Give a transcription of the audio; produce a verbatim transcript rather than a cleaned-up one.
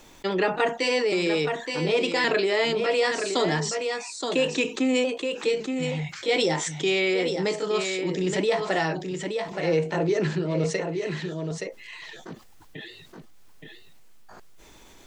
en gran parte de gran parte América, de, en realidad en América, varias, en realidad, zonas. En varias zonas. ¿Qué, qué, qué, qué, qué, qué, qué harías? ¿Qué, ¿Qué harías? métodos ¿Qué utilizarías métodos para, utilizarías para eh, estar bien? No, no sé. Estar bien, no, no sé.